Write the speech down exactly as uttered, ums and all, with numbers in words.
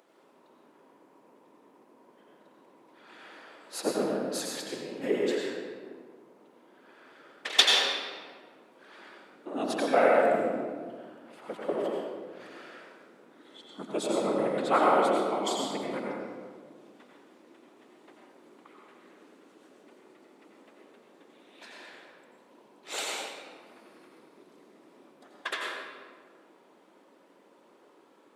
seven sixty-eight. Let's go back. This over because I always watch something better.